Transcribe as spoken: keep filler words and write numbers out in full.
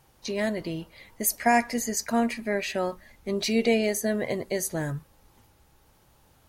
In Christianity, this practice is controversial in Judaism and Islam.